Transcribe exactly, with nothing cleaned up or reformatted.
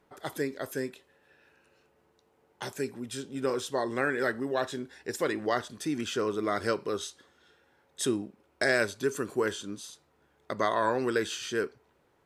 I think, I think, I think we just, you know, it's about learning. Like we're watching, it's funny, watching T V shows a lot help us to ask different questions about our own relationship